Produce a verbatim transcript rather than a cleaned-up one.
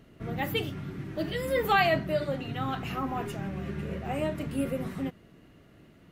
Like, I think, like, this is viability, not how much I like it. I have to give it on